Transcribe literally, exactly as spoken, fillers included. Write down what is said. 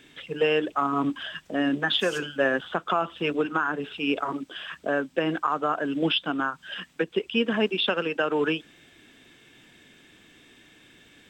خلال نشر الثقافة والمعرفة بين أعضاء المجتمع. بالتأكيد هذه شغلة ضرورية.